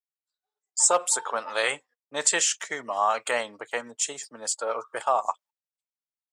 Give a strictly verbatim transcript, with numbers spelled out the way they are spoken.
Subsequently, Nitish Kumar again became the Chief Minister of Bihar.